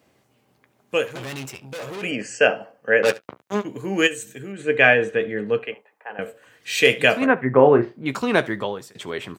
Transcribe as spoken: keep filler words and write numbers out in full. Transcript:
But who, of any team. But who do you sell, right? Like, who who is who's the guys that you're looking to kind of shake you up? Clean up your goalies. You clean up your goalie situation